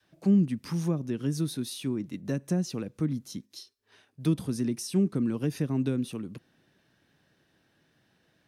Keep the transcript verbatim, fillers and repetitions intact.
compte du pouvoir des réseaux sociaux et des datas sur la politique. D'autres élections, comme le référendum sur le